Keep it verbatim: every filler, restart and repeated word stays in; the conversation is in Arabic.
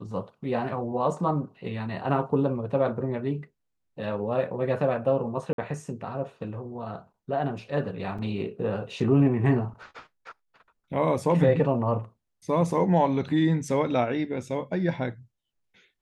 بالظبط. يعني هو اصلا يعني انا كل ما بتابع البريمير ليج آه، و- واجي اتابع الدوري المصري، بحس انت عارف اللي هو لا انا مش قادر يعني، آه، شيلوني من هنا. اه، سواء كفايه بتجيب، كده النهارده. سواء سواء معلقين، سواء لعيبه، سواء اي حاجه.